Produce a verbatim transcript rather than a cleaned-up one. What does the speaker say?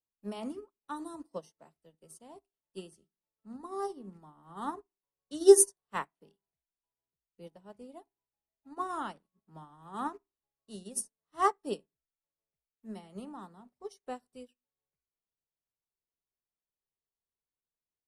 mənim anam xoşbəxtdir desək, deyəcək, my mom is happy. Bir daha deyirəm, my mom is happy. Mənim anam xoşbəxtdir.